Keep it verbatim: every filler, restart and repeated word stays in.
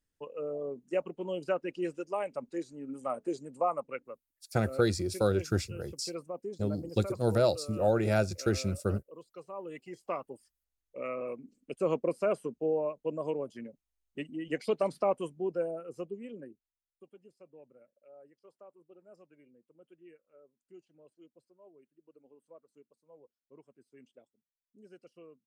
Я пропоную взяти якийсь дедлайн, там тижні, не знаю, тижні два, наприклад. It's kind of crazy as far as attrition rates. You know, look at Norvell's. He already has attrition for... Розказали, який статус цього процесу по, по нагородженню. Якщо там статус буде задовільний, то тоді все добре. Якщо статус буде незадовільний, то ми тоді включимо свою постанову і тоді будемо голосувати свою постанову, рухатись своїм шляхом. Мені здається, що